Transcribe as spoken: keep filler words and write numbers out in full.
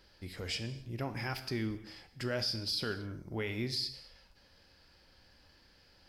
cushion. You don't have to dress in certain ways.